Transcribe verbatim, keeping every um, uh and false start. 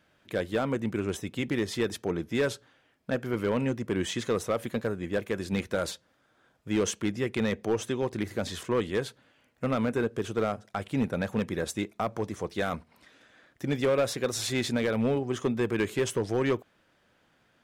Καγιά με την πυροσβεστική υπηρεσία της πολιτείας να επιβεβαιώνει ότι οι περιουσίες καταστράφηκαν κατά τη διάρκεια της νύχτας. Δύο σπίτια και ένα υπόστηγο τυλίχθηκαν στις φλόγες, ενώ ένα μέτρα περισσότερα ακίνητα να έχουν επηρεαστεί από τη φωτιά. Την ίδια ώρα, σε κατάσταση συναγερμού βρίσκονται περιοχές στο βόρειο